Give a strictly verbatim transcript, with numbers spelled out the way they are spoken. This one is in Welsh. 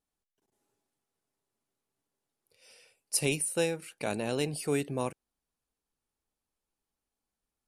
Teithlyfr gan Elin Llwyd Morris